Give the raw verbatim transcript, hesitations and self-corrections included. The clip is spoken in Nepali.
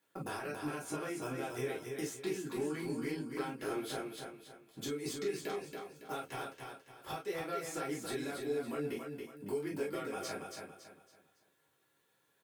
भारतमा सबैभन्दा धेरै स्टिल रोलिङ मिल प्लान्टहरू छन् जुन स्टिल टाउन अर्थात् फतेहगढ साहिब जिल्लाको मण्डी गोविन्दगढमा छन्।